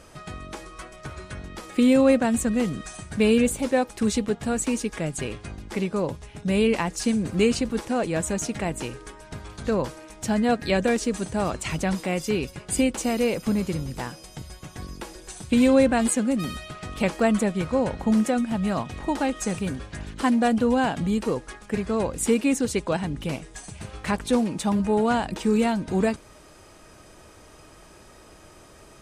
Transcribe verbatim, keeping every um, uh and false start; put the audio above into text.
브이오에이 방송은 매일 새벽 두 시부터 세 시까지, 그리고 매일 아침 네 시부터 여섯 시까지, 또 저녁 여덟 시부터 자정까지 세 차례 보내드립니다. 브이오에이 방송은 객관적이고 공정하며 포괄적인 한반도와 미국 그리고 세계 소식과 함께 각종 정보와 교양 오락